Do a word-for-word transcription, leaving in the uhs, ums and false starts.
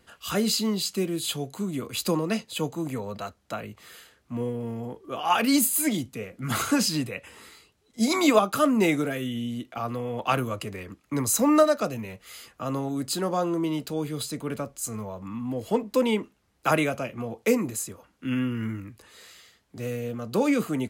配信してる職業、人のね、職業だったり、もう、ありすぎて、マジで、意味わかんねえぐらい、あの、あるわけで。でもそんな中でね、あの、うちの番組に投票してくれたっつうのは、もう本当にありがたい。もう縁ですよ。うん。で、まあ、どういう風に